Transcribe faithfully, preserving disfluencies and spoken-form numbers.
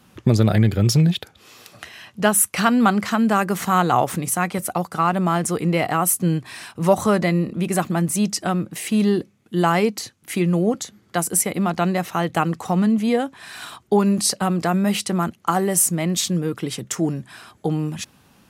Hat man seine eigenen Grenzen nicht? Das kann, man kann da Gefahr laufen. Ich sage jetzt auch gerade mal so in der ersten Woche, denn wie gesagt, man sieht ähm, viel Leid, viel Not. Das ist ja immer dann der Fall, dann kommen wir. Und ähm, da möchte man alles Menschenmögliche tun, um